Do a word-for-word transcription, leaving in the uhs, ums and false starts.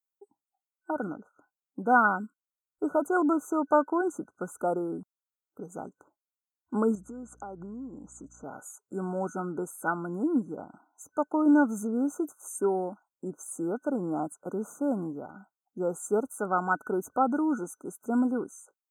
Арнольф. Да, и хотел бы все покончить поскорей. Кризальд. Мы здесь одни сейчас и можем без сомнения спокойно взвесить все и все принять решения. Я сердце вам открыть по-дружески стремлюсь.